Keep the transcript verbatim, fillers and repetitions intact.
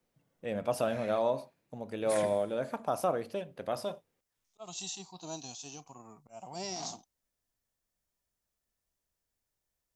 Eh, me pasa lo mismo que a vos, como que lo, lo dejas pasar, ¿viste? ¿Te pasa? Claro, sí, sí, justamente, o sea, yo por vergüenza,